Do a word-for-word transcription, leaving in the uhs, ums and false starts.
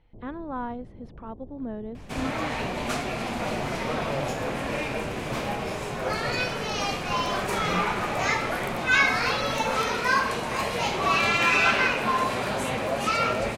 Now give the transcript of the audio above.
Analyze his probable motives and